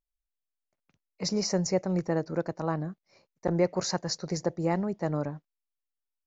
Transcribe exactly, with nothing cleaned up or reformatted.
És llicenciat en literatura catalana i també ha cursat estudis de piano i tenora.